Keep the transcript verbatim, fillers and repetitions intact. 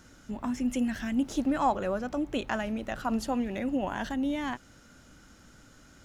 เอาจริงๆนะคะนี่คิดไม่ออกเลยว่าจะต้องติอะไรมีแต่คำชมอยู่ในหัวค่ะเนี่ย